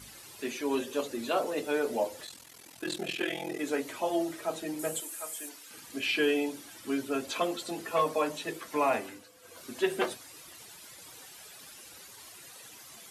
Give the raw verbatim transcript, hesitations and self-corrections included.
to show us just exactly how it works. This machine is a cold cutting, metal cutting machine with a tungsten carbide tip blade. The difference